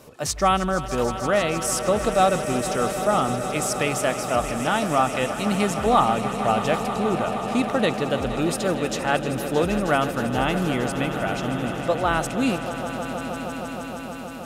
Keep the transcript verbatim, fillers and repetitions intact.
Astronomer Bill Gray spoke about a booster from a SpaceX Falcon nine rocket in his blog, Project Pluto. He predicted that the booster, which had been floating around for nine years, may crash on the moon. But last week,